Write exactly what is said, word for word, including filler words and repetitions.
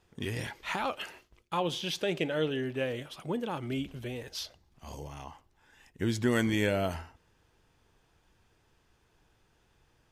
Yeah. How? I was just thinking earlier today, I was like, when did I meet Vince? Oh, wow. It was during the uh,